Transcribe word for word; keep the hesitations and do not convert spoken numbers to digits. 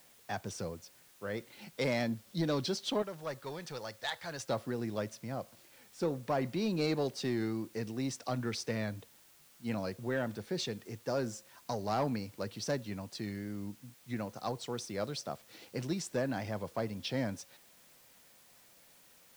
episodes, right? And, you know, just sort of like go into it, like that kind of stuff really lights me up. So by being able to at least understand, you know, like where I'm deficient, it does allow me, like you said, you know, to, you know, to outsource the other stuff. At least then I have a fighting chance.